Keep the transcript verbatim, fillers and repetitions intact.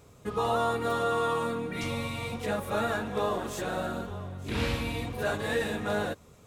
قربانان بی کفن باشد این تن من.